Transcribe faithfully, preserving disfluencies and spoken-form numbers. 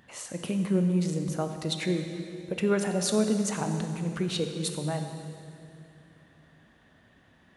A king who amuses himself, it is true, but who has had a sword in his hand and can appreciate useful men.